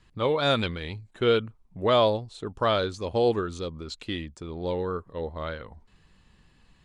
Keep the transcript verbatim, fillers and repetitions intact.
No enemy could well surprise the holders of this key to the lower Ohio.